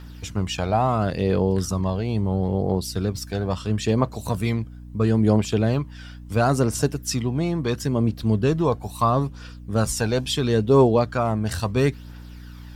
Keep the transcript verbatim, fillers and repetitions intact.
יש ממשלה או זמרים או סלבס כאלה ואחרים שהם הכוכבים ביום יום שלהם, ואז על סט הצילומים בעצם המתמודד הוא הכוכב והסלב שלידו הוא רק המחבק.